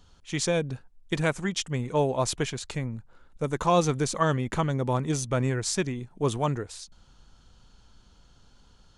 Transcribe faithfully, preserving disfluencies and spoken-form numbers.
She said, It hath reached me, O auspicious king, that the cause of this army coming upon Isbanir city was wondrous.